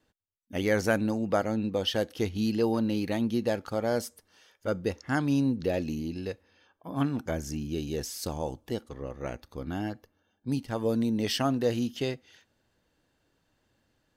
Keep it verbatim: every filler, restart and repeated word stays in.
اگر ظن او بر آن باشد که حیله و نیرنگی در کار است و به همین دلیل آن قضیه صادق را رد کند، می توانی نشان دهی که